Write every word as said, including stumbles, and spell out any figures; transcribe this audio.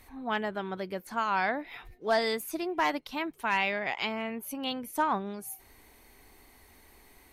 one of them with a guitar, was sitting by the campfire and singing songs.